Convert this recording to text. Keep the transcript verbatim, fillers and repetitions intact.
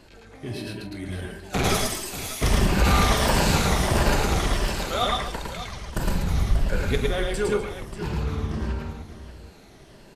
It's just to be there. Well, better get back to it.